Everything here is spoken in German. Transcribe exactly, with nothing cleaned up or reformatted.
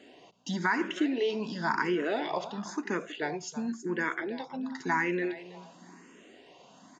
Die Weibchen legen ihre Eier auf den Futterpflanzen oder anderen kleinen